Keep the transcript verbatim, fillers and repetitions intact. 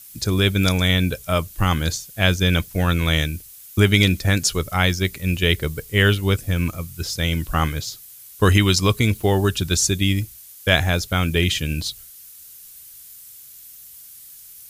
to live in the land of promise, as in a foreign land, living in tents with Isaac and Jacob, heirs with him of the same promise. For he was looking forward to the city that has foundations,